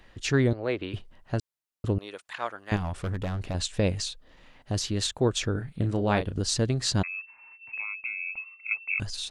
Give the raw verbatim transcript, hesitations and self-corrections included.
The mature young lady has little need of powder now for her downcast face, as he escorts her in the light of the setting sun.